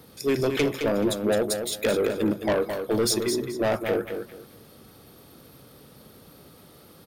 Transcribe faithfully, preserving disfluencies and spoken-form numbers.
Three looking clowns waltzed together in the park, eliciting laughter.